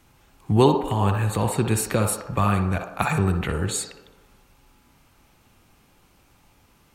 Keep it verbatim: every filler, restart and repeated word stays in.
Wilpon has also discussed buying the Islanders.